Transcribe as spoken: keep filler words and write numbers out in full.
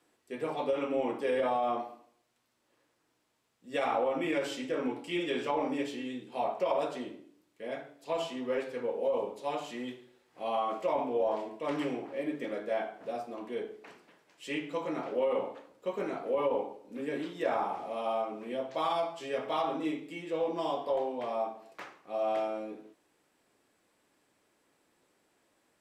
thì cho họ tới là một cái nhà và nia xí cho một kia thì rau nia xí họ cho là gì cái cho xí vegetable oil cho xí cho muỗng cho nhiều anything like that that's not good xí coconut oil coconut oil nia ý nhà nia ba chỉ là ba là nia kia rau nó tàu